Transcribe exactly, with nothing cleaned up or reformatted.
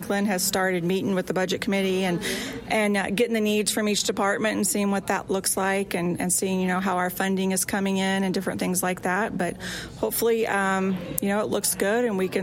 Glenn has started meeting with the budget committee and and uh, getting the needs from each department and seeing what that looks like and, and seeing, you know, how our funding is coming in and different things like that. But hopefully, um, you know, it looks good and we can